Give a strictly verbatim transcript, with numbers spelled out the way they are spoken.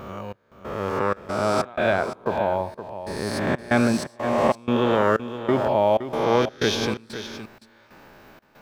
that for all. Commandments from the Lord through Paul for Christians.